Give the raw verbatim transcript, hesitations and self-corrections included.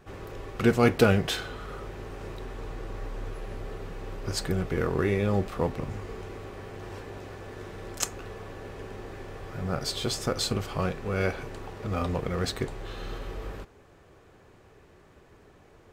But if I don't, that's going to be a real problem. And that's just that sort of height where, no, I'm not going to risk it.